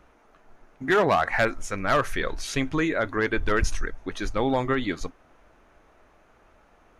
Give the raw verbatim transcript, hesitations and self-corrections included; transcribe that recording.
Gerlach has an airfield, simply a graded dirt strip, which is no longer usable.